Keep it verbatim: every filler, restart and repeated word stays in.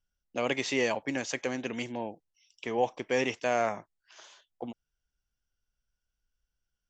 La verdad que sí, eh, opino exactamente lo mismo que vos, que Pedri está